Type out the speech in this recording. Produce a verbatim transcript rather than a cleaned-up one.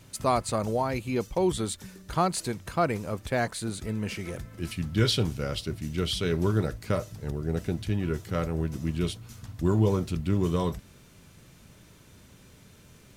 thoughts on why he opposes constant cutting of taxes in Michigan. If you disinvest, if you just say we're going to cut and we're going to continue to cut and we, we just we're willing to do without